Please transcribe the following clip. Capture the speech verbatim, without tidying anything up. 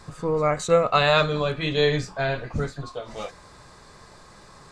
For Alexa, I am in my P Js and a Christmas jumper.